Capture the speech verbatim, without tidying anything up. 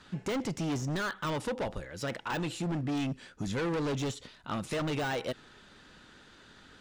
identity is not I'm a football player. It's like I'm a human being who's very religious. I'm a family guy. And